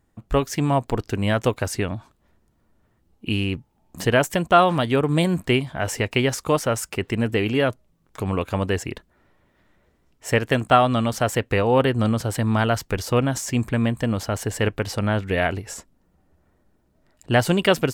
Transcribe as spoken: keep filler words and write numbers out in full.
próxima oportunidad o ocasión. Y serás tentado mayormente hacia aquellas cosas que tienes debilidad, como lo acabamos de decir. Ser tentado no nos hace peores, no nos hace malas personas, simplemente nos hace ser personas reales. Las únicas personas